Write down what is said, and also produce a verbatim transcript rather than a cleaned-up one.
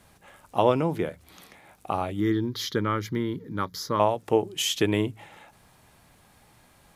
ale nově. A jeden čtenář mi napsal po čtení,